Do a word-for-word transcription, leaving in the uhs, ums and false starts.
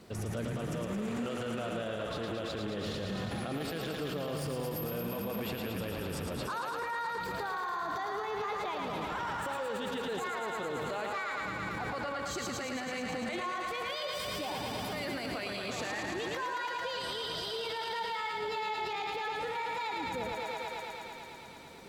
Jest to tak bardzo rozeznane raczej w naszym mieście. A myślę, że dużo osób mogłoby się tym zainteresować. Offroad to, to jest moje marzenie. Całe życie to jest offroad, tak? A podoba Ci się tutaj na rynku? No oczywiście. Co jest najfajniejsze? Mikołajki i, i rozdawanie dzieciom prezenty.